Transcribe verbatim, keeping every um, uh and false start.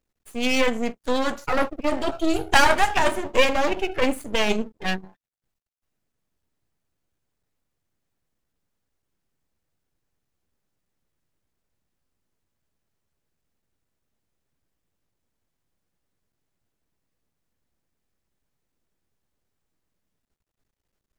tias e tudo, falou comigo do quintal da casa dele, olha que coincidência.